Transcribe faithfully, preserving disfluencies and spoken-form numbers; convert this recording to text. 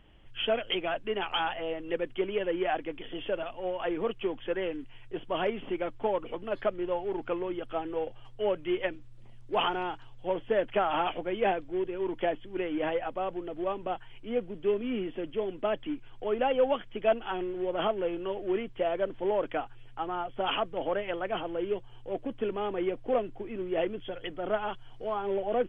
sharciga dhinaca nabadgelyada iyo argagixisada oo ay hor joogsadeen isbahaysiga koodh xubno ka mid oo ururka loo yaqaano O D M waxaana horseed ka ahaa xogayaha guud ee ururkaasi u leeyahay Ababu Nabwamba iyo guddoomiyihiisa John Batty oo ilaa iyo waqtigan aan wada hadlayno weli taagan floorka ama saaxadda hore ee laga hadlayo oo ku tilmaamaya kulanku inuu yahay mid sharci darro ah oo aan la oran